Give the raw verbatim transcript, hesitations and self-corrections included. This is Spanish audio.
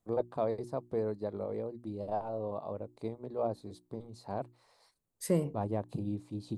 por la cabeza, pero ya lo había olvidado. Ahora que me lo haces pensar, Sí. vaya, qué difícil.